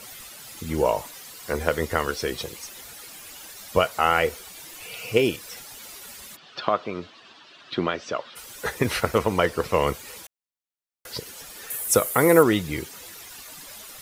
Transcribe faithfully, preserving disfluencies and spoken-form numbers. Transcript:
you all and having conversations. But I hate talking to myself in front of a microphone. So I'm going to read you